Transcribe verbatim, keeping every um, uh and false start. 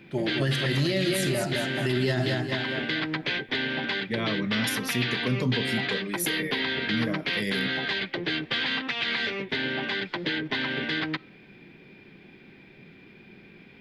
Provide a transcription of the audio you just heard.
tu, tu experiencia de viaje. Ya, buenazo. Sí, te cuento un poquito, Luis. Eh, mira, eh,